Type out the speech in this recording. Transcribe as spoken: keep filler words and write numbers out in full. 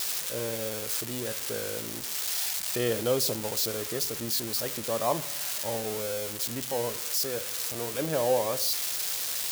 øh, fordi at øh, det er noget, som vores gæster de synes rigtig godt om, og øh, hvis vi lige prøver at se på nogle af dem herovre også.